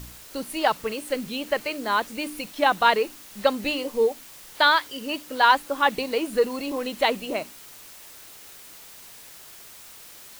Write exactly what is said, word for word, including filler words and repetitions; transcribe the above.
ਤੁਸੀਂ ਆਪਣੀ ਸੰਗੀਤ ਅਤੇ ਨਾਚ ਦੀ ਸਿੱਖਿਆ ਬਾਰੇ ਗੰਭੀਰ ਹੋ ਤਾਂ ਇਹ ਕਲਾਸ ਤੁਹਾਡੇ ਲਈ ਜ਼ਰੂਰੀ ਹੋਣੀ ਚਾਹੀਦੀ ਹੈ।